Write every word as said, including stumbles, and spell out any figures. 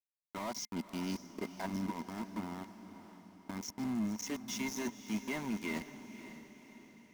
راست میگی؟ به همین باور کن. اصلا مثل چیز دیگه میگه.